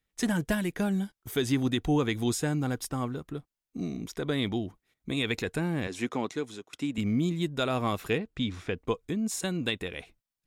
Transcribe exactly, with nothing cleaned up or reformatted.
Tu sais, dans le temps à l'école, là, vous faisiez vos dépôts avec vos scènes dans la petite enveloppe. Là. Hum, c'était bien beau. Mais avec le temps, ce vieux compte-là vous a coûté des milliers de dollars en frais, puis vous ne faites pas une scène d'intérêt.